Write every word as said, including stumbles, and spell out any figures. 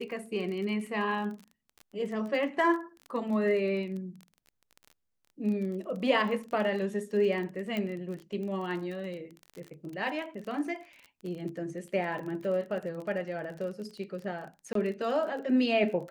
chicas tienen esa, esa oferta como de mm, viajes para los estudiantes en el último año de, de secundaria, que es once, y entonces te arman todo el paseo para llevar a todos sus chicos a, sobre todo en mi época,